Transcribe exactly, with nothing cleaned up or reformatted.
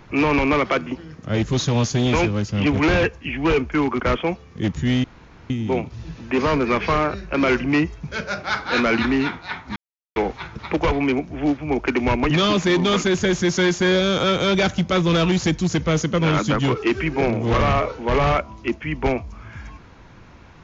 Non, non, on n'a pas dit. Ah, il faut se renseigner, c'est vrai. Je voulais jouer un peu au garçon. Et puis... Bon, devant mes enfants, elle m'a allumé. Elle m'a allumé. Bon, pourquoi vous me vous, vous moquez de moi, moi Non, c'est non, c'est c'est c'est c'est un, un gars qui passe dans la rue, c'est tout, c'est pas c'est pas dans ah, le studio. Et puis bon, voilà, voilà, et puis bon.